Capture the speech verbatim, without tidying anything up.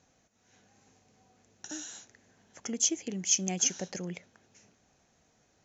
включи фильм щенячий патруль